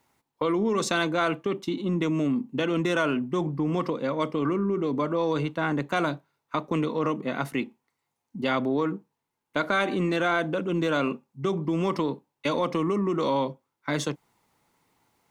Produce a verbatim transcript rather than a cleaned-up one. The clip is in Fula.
hol wuro Senegal totti inde mum daɗodiral dogdu moto e oto lolluɗo baɗowo hitande kala hakkunde Europe e Afrique. Jaabowol Dakar innira daɗodiral dogdu moto e oto lolluɗo o hayso